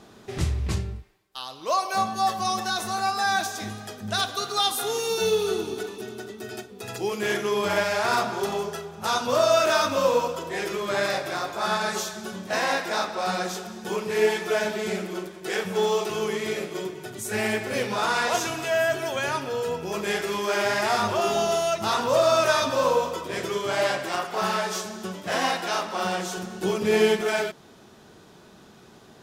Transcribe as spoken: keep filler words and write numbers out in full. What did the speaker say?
Alô, meu povão da Zona Leste, tá tudo azul. O negro é amor, amor, amor. Negro é capaz, é capaz. O negro é lindo, evoluindo sempre mais. Olha, o negro é amor, o negro é amor, amor, amor. Negro é capaz, é capaz. O negro é